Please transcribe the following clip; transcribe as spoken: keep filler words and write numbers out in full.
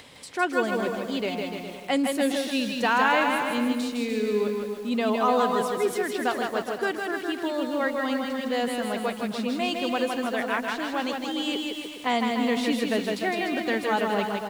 struggling with eating. And so she dives into, you know, all of this research about like what's good for people who are going through this, and like what can she make, and what does her mother actually want to eat. And you know, she's a vegetarian, but there's a lot of like